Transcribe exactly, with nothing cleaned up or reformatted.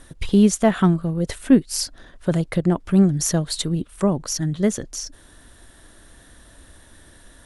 appeased their hunger with fruits, for they could not bring themselves to eat frogs and lizards.